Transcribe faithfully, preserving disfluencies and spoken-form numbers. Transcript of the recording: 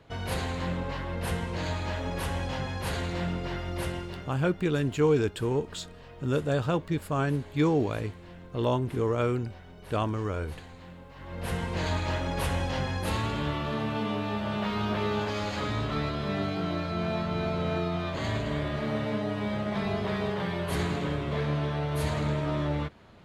I hope you'll enjoy the talks and that they'll help you find your way along your own Dharma road.